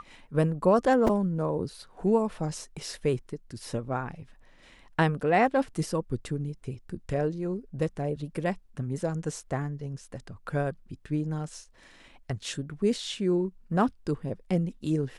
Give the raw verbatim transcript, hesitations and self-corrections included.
when God alone knows who of us is fated to survive. I'm glad of this opportunity to tell you that I regret the misunderstandings that occurred between us and should wish you not to have any ill